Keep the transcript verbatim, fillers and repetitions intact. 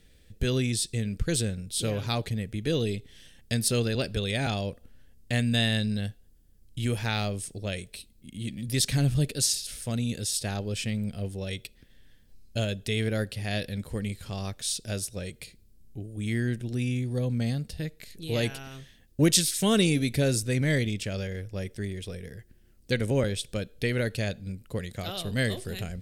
Billy's in prison, so yeah. how can it be Billy? And so they let Billy out, and then you have like you, this kind of like a funny establishing of like uh, David Arquette and Courtney Cox as like weirdly romantic, yeah. like, which is funny because they married each other like three years later. They're divorced, but David Arquette and Courtney Cox oh, were married okay. for a time.